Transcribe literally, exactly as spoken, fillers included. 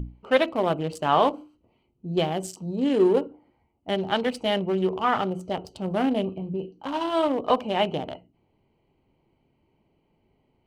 critical of yourself. Yes, you, and understand where you are on the steps to learning and be, oh, okay, I get it.